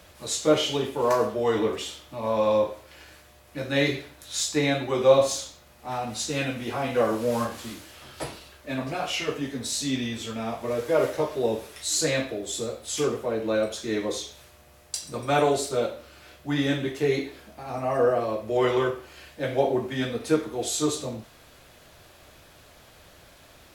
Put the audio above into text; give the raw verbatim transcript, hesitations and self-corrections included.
especially for our boilers. Uh, and they stand with us on standing behind our warranty. And I'm not sure if you can see these or not, but I've got a couple of samples that Certified Labs gave us. The metals that we indicate on our uh, boiler and what would be in the typical system.